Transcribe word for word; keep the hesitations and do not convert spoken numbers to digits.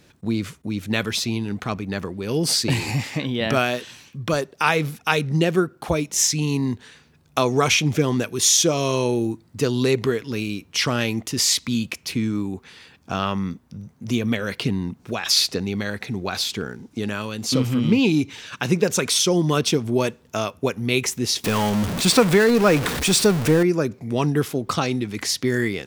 we've we've never seen and probably never will see. yeah. But but I've I'd never quite seen a Russian film that was so deliberately trying to speak to um, the American West and the American Western, you know? And so mm-hmm. for me, I think that's like so much of what uh, what makes this film just a very like just a very like wonderful kind of experience.